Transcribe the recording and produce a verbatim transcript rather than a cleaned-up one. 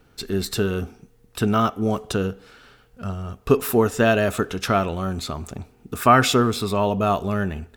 is to to not want to uh, put forth that effort to try to learn something. The fire service is all about learning.